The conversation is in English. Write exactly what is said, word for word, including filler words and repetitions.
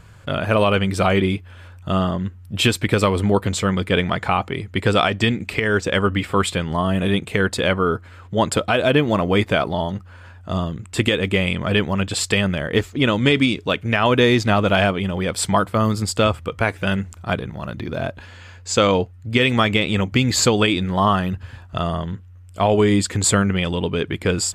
Uh, I had a lot of anxiety um, just because I was more concerned with getting my copy, because I didn't care to ever be first in line. I didn't care to ever want to, I, I didn't want to wait that long um, to get a game. I didn't want to just stand there. If, you know, maybe like nowadays, now that I have, you know, we have smartphones and stuff, but back then I didn't want to do that. So getting my game, you know, being so late in line, um, always concerned me a little bit, because